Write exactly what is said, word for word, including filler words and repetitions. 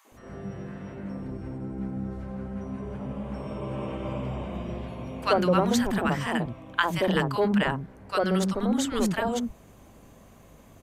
Cuando vamos a trabajar, a hacer la compra, cuando nos tomamos unos tragos